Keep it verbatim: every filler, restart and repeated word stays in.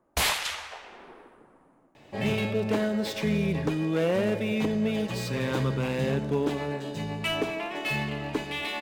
People down the street, whoever you meet, say I'm a bad boy.